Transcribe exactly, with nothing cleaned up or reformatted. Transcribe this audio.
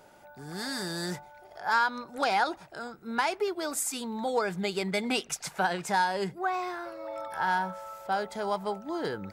Ugh. Um, well, uh, maybe we'll see more of me in the next photo. Well... A photo of a worm.